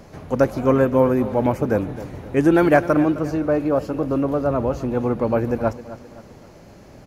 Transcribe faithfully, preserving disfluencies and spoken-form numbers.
কোথায় কী করলে পরামর্শ দেন। এই জন্য আমি ডাক্তার মন্তসির ভাইকে অসংখ্য ধন্যবাদ জানাবো সিঙ্গাপুরের প্রবাসীদের কাছ থেকে।